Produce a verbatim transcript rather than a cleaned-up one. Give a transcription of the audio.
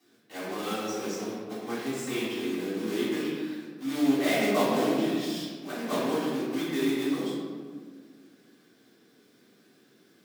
É uma seleção um pouco mais recente aí, né, do Lakers. E o R. Bamondes, o R. Bamondes no Twitter, ele não